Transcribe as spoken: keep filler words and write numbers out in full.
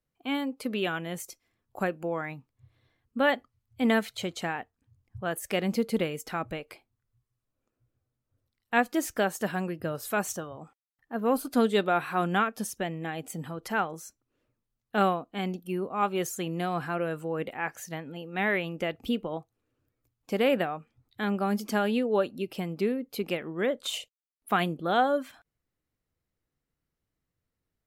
and, to be honest, quite boring. But enough chit-chat. Let's get into today's topic. I've discussed the Hungry Ghost Festival. I've also told you about how not to spend nights in hotels. Oh, and you obviously know how to avoid accidentally marrying dead people. Today, though, I'm going to tell you what you can do to get rich, find love,